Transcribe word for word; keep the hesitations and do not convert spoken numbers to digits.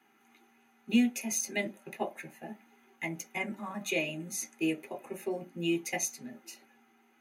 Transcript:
New Testament Apocrypha and M R James, The Apocryphal New Testament.